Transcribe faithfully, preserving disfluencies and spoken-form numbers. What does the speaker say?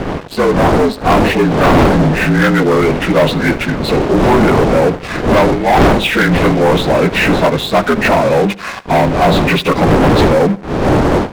So that was actually back in January of two thousand eighteen, so over a year ago. Now, a lot has changed in Laura's life. She's had a second child, um, as of just a couple months ago.